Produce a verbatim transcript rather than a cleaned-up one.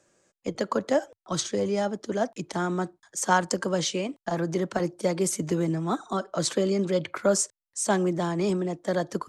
එතකොට ඔස්ට්‍රේලියාව තුලත් ඉතාමත් සාර්ථක වශයෙන් රුධිර පරිත්‍යාගය සිදු වෙනවා. ඔස්ට්‍රේලියන් රෙඩ් ක්‍රොස් සංවිධානය එහෙම නැත්නම් රතු